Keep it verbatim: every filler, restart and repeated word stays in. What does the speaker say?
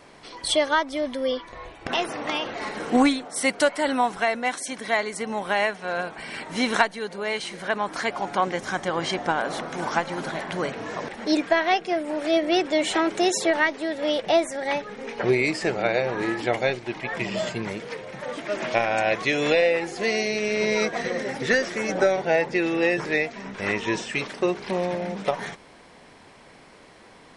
Sur Radio Douai. Est-ce vrai? Oui, c'est totalement vrai. Merci de réaliser mon rêve. Euh, vive Radio Douai. Je suis vraiment très contente d'être interrogée par, pour Radio Douai. Il paraît que vous rêvez de chanter sur Radio Douai. Est-ce vrai? Oui, c'est vrai. Oui, j'en rêve depuis que je suis né. Radio S V, je suis dans Radio S V et je suis trop content.